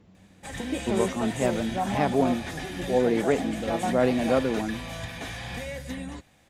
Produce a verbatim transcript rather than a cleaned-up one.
to look on heaven. I have one already written, but I'm writing another one.